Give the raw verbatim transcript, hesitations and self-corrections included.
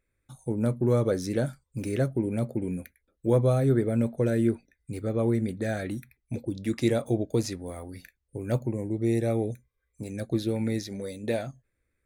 olunaku lw'abazira ng'era ku lunaku luno wabaayo be banokolayo ne babawa emidaali mu kujjukira obukozi bwabwe. Olunaku luno lubeerawo ng'ennaku z'omwezi mwenda